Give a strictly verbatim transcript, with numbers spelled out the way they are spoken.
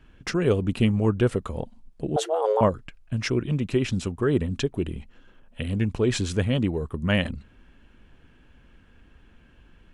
The trail became more difficult, but was well marked and showed indications of great antiquity, and in places the handiwork of man.